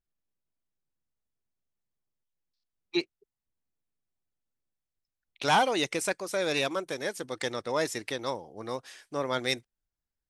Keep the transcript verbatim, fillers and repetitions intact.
Y claro, y es que esa cosa debería mantenerse, porque no te voy a decir que no. Uno normalmente